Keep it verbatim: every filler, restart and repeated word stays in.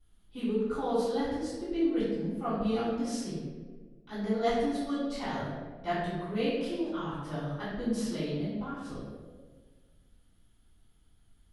He would cause letters to be written from beyond the sea, and the letters would tell that the great King Arthur had been slain in battle.